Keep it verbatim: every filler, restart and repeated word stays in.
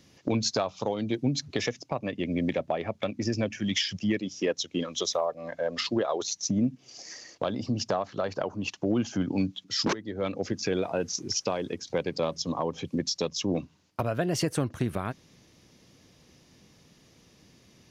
und da Freunde und Geschäftspartner irgendwie mit dabei habe, dann ist es natürlich schwierig herzugehen und zu sagen, ähm, Schuhe ausziehen, weil ich mich da vielleicht auch nicht wohlfühle. Und Schuhe gehören offiziell als Style-Experte da zum Outfit mit dazu. Aber wenn es jetzt so ein Privat